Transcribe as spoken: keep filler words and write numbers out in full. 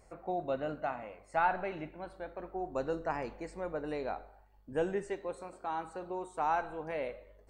को बदलता है। सार भाई लिटमस पेपर को बदलता है, किस में बदलेगा? जल्दी से क्वेश्चंस का आंसर दो। सार जो है